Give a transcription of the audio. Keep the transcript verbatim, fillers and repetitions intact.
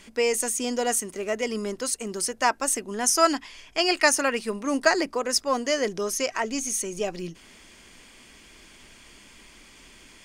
Ves haciendo las entregas de alimentos en dos etapas según la zona. En el caso de la región Brunca, le corresponde del doce al dieciséis de abril.